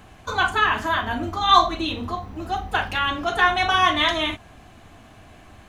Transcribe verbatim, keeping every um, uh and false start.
มึงรักษาขนาดนั้นมึงก็เอาไปดิมึงก็มึงก็จัดการมึงก็จ้างแม่บ้านนะไง